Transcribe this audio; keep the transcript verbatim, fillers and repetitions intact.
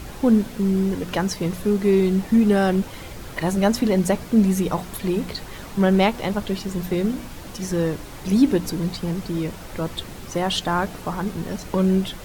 Hunden, mit ganz vielen Vögeln, Hühnern. Da sind ganz viele Insekten, die sie auch pflegt. Und man merkt einfach durch diesen Film diese Liebe zu den Tieren, die dort sehr stark vorhanden ist. Und